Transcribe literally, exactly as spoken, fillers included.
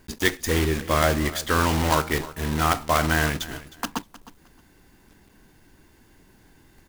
is dictated by the external market and not by management.